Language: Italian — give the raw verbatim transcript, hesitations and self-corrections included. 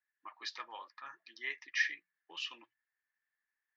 ma questa volta gli etici o sono